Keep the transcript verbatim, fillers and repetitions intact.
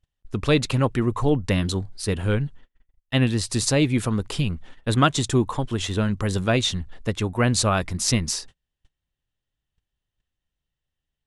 "The pledge cannot be recalled, damsel," said Herne, "and it is to save you from the king, as much as to accomplish his own preservation, that your grandsire consents."